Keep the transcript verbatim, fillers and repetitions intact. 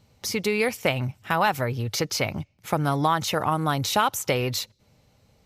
You do your thing, however you cha-ching. From the launch your online shop stage